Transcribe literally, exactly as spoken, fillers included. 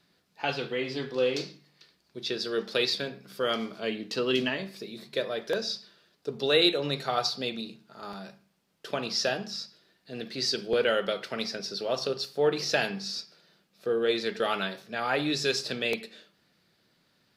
Has a razor blade, which is a replacement from a utility knife that you could get like this. The blade only costs maybe uh, twenty cents, and the pieces of wood are about twenty cents as well, so it's forty cents for a razor draw knife. Now I use this to make